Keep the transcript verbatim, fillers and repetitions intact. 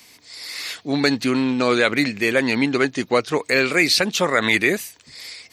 Un veintiuno de abril del año mil novecientos noventa y cuatro, el rey Sancho Ramírez